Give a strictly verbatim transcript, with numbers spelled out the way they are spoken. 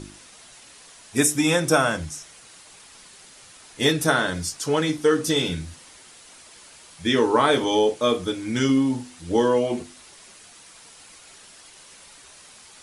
It's the end times. End times twenty thirteen. The arrival of the new world